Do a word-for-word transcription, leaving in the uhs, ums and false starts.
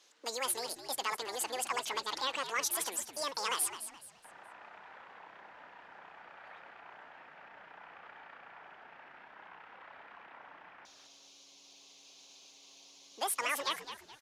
The U S Navy is developing the use of newest electromagnetic aircraft launch systems, E M A L S. This allows an aircraft